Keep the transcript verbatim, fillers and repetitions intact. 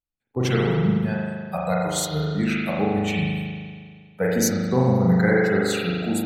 почервоніння, а також свербіж або печіння. Такі симптоми виникають через швидку